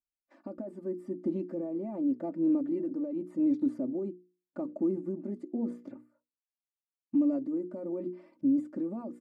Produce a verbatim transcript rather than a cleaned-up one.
Оказывается, три короля никак не могли договориться между собой, какой выбрать остров. Молодой король не скрывался